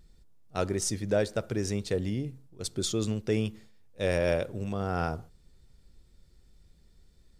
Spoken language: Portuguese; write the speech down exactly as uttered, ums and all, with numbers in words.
A agressividade está presente ali, as pessoas não têm é, uma...